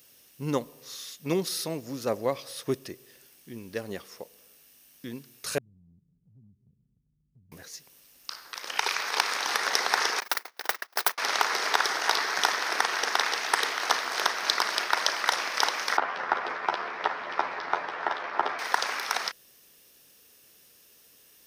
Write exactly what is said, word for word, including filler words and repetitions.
Non, non sans vous avoir souhaité, une dernière fois, une très merci.